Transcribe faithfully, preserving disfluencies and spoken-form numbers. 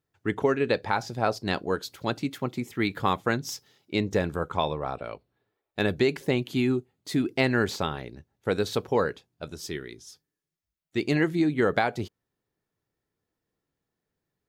recorded at Passive House Network's twenty twenty-three conference in Denver, Colorado. And a big thank you to EnterSign for the support of the series. The interview you're about to hear